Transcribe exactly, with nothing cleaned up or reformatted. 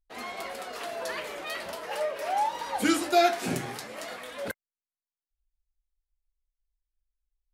Tusen takk!